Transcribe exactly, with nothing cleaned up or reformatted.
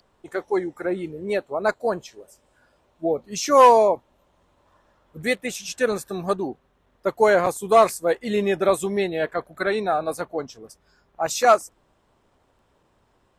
никакой Украины нету, она кончилась. Вот. Еще в две тысячи четырнадцатом году такое государство или недоразумение, как Украина, она закончилась. А сейчас